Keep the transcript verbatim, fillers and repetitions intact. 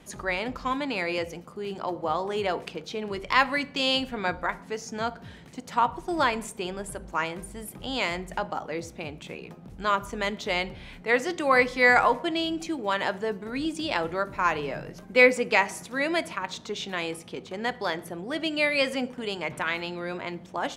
Grand common areas including a well laid out kitchen with everything from a breakfast nook to top of the line stainless appliances and a butler's pantry. Not to mention, there's a door here opening to one of the breezy outdoor patios. There's a guest room attached to Shania's kitchen that blends some living areas including a dining room and plush